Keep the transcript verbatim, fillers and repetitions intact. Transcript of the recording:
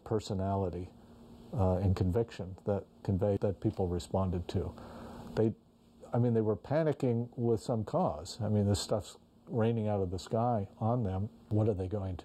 personality uh, and conviction that conveyed that people responded to. They, I mean, they were panicking with some cause. I mean, this stuff's raining out of the sky on them. What are they going to